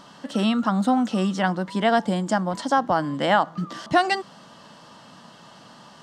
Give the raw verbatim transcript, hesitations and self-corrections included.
개인 방송 게이지랑도 비례가 되는지 한번 찾아보았는데요. 평균